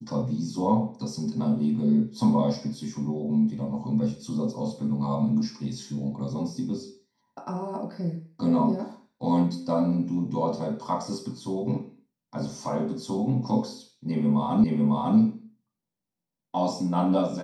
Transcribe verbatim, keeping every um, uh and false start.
Supervisor. Das sind in der Regel zum Beispiel Psychologen, die dann noch irgendwelche Zusatzausbildung haben in Gesprächsführung oder sonstiges. Ah, okay. Genau. Ja. Und dann du dort halt praxisbezogen, also fallbezogen guckst, nehmen wir mal an, nehmen wir mal an, Auseinandersetzung